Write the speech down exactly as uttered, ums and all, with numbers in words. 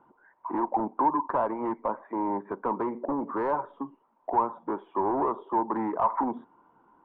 Eu, com todo carinho e paciência, também converso com as pessoas sobre a função